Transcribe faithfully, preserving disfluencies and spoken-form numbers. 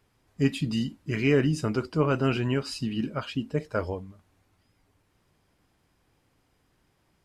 Étudie et réalise un doctorat d'ingénieur civil architecte à Rome.